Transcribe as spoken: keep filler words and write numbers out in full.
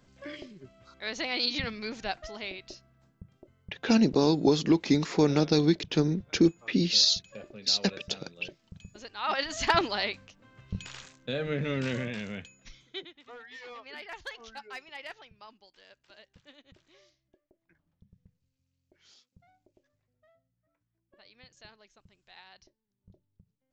I was saying I need you to move that plate. The cannibal was looking for another victim to appease his appetite. Like. Was it not what did it sound like? I mean, I definitely, I mean, I definitely mumbled it, but. That even it sounded like something bad.